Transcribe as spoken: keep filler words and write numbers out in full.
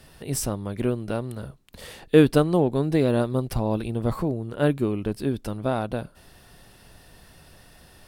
i samma grundämne. Utan någondera mental innovation är guldet utan värde.